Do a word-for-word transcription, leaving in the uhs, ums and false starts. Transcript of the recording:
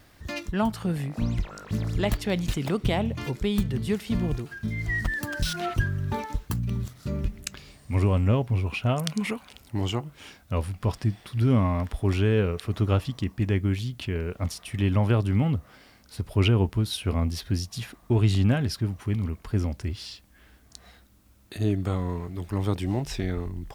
L'entrevue. L'actualité locale au pays de Dieulefit-Bourdeaux. Bonjour Anne-Laure, bonjour Charles. Bonjour. Bonjour. Alors vous portez tous deux un projet photographique et pédagogique intitulé L'envers du monde. Ce projet repose sur un dispositif original. Est-ce que vous pouvez nous le présenter ? Eh ben, donc L'envers du monde, c'est un